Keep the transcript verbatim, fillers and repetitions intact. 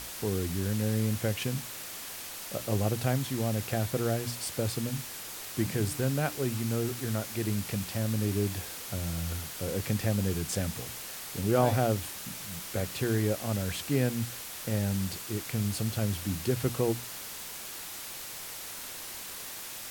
for a urinary infection, a, a lot of times you want a catheterized specimen, because then that way you know that you're not getting contaminated, uh, a, a contaminated sample. And we all right. have bacteria on our skin, and it can sometimes be difficult